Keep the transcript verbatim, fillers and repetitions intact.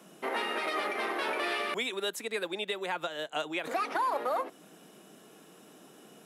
We let's get together. We need to. We have a. Uh, we got. That's all, folks.